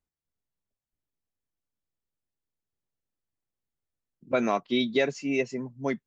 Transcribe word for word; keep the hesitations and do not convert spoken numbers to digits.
Bueno, aquí Jersey decimos muy